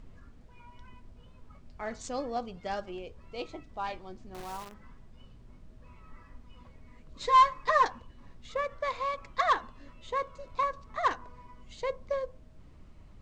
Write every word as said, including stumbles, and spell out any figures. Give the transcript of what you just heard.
are so lovey-dovey. They should fight once in a while. Shut up! Shut the heck up! Shut the F up! Shut the...